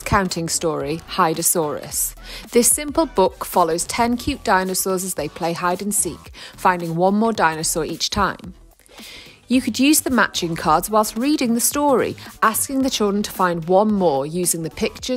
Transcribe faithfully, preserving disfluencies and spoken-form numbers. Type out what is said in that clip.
counting story, Hideosaurus. This simple book follows ten cute dinosaurs as they play hide and seek, finding one more dinosaur each time. You could use the matching cards whilst reading the story, asking the children to find one more using the pictures